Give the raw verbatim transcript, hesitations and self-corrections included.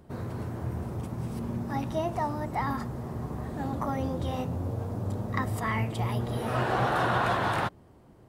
Why can't I hold a, I'm going to get a fire dragon?